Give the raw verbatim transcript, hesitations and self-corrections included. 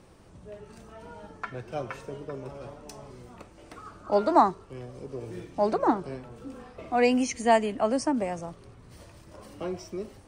Metal işte, bu da metal. Oldu mu? Evet, o da oldu. Oldu mu? Evet. O rengi hiç güzel değil. Alıyorsan beyaz al. Hangisini?